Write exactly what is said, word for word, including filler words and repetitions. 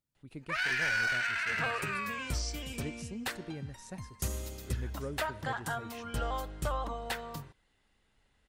We can get along without this information, but it seems to be a necessity in the growth of vegetation.